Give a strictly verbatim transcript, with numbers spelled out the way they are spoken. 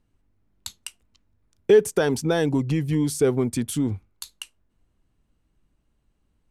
eight times nine go give you seventy-two.